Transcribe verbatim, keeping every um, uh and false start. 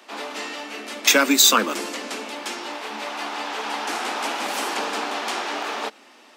Xavi Simon.